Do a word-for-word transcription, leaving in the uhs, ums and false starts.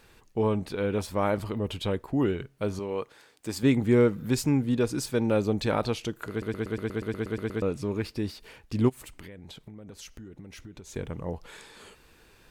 Und äh, das war einfach immer total cool. Also deswegen, wir wissen, wie das ist, wenn da so ein Theaterstück so richtig die Luft brennt und man das spürt. Man spürt das ja dann auch.